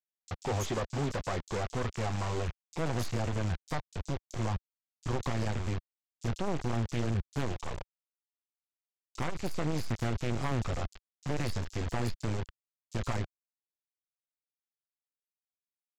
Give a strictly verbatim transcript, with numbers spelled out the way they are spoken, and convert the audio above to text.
kohosivat muita paikkoja korkeammalle Kolvesjärven Tappa-Tukkula, Rukajärvi ja Tuukulantien Peukalo. Kaikissa niissä käytiin ankarat, verisetkin taistelut, ja kaikki